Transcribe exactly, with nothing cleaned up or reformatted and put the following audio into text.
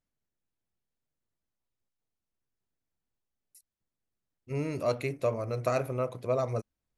امم اكيد طبعا، انت عارف ان انا كنت بلعب